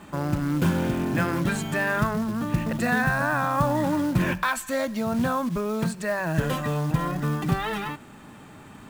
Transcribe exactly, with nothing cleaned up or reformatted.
Numbers down, down. I said your numbers down.